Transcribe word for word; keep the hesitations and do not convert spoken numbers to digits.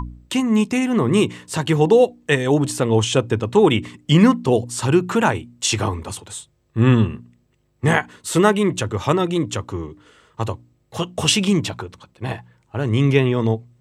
見似ているのに、先ほど、えー、大渕さんがおっしゃってた通り、犬と猿くらい違うんだそうです。うん。ね、砂巾着、花巾着、あとは腰巾着とかってね、あれは人間用の